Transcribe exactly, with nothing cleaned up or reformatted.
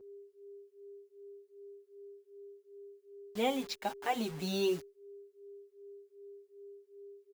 Лялечка Алибей.